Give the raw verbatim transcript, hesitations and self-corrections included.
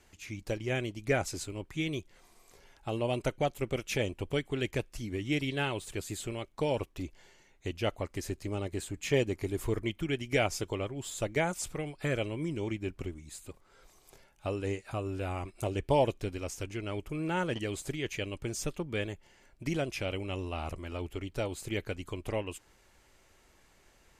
italiani di gas sono pieni al novantaquattro per cento, poi quelle cattive. Ieri in Austria si sono accorti, è già qualche settimana che succede, che le forniture di gas con la russa Gazprom erano minori del previsto. Alle, alla, alle porte della stagione autunnale gli austriaci hanno pensato bene di lanciare un allarme. L'autorità austriaca di controllo